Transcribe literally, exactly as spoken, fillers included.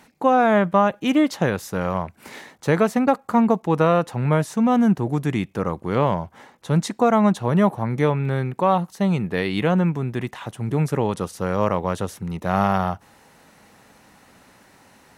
치과 알바 일 일 차였어요. 제가 생각한 것보다 정말 수많은 도구들이 있더라고요. 전 치과랑은 전혀 관계없는 과 학생인데 일하는 분들이 다 존경스러워졌어요. 라고 하셨습니다.